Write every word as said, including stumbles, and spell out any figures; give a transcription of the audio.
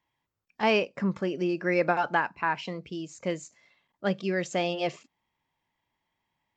I completely agree about that passion piece 'cause like you were saying, if